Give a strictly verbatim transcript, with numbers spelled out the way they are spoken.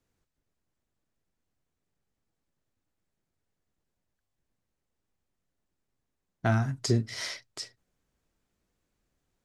啊，这